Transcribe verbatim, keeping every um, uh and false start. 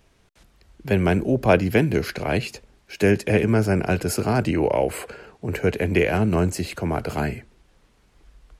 Wenn mein Opa die Wände streicht, stellt er immer sein altes Radio auf und hört N D R neunzig Komma drei.